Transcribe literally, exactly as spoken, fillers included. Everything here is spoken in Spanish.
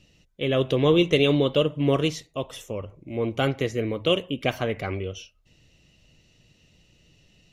El automóvil tenía un motor Morris Oxford, montantes del motor y caja de cambios.